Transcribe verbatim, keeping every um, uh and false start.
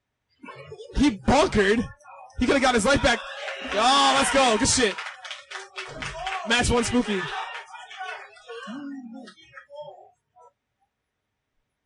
He bunkered. He could have got his life back. Oh, let's go. Good shit. Match one, Spoofy.